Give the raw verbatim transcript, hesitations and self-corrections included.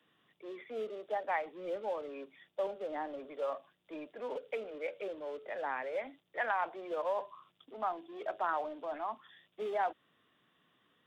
ဒီစီဒီတက်ကရဲဘော်တွေသုံးစင်ကနေပြီးတော့ဒီသူတို့အိမ်နေတဲ့အိမ်ကိုတက်လာတယ်တက်လာပြီးတော့ဥမောင်ကြီးအပါဝင်ပေါ့နော်ဒီရောက်